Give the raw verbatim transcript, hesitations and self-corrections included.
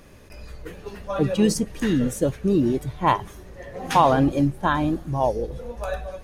A juicy piece of meat hath fallen in thine bowl.